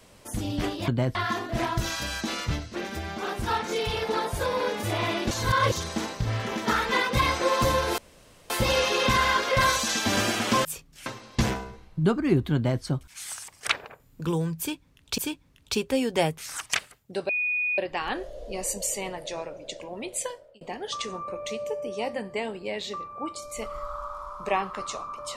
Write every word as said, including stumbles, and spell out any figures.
That Dobro jutro, deco. Glumci či, čitaju decu. Dobar dan, ja sam Sena Đorović glumica i danas ću vam pročitati jedan deo Ježeve kućice Branka Ćopića.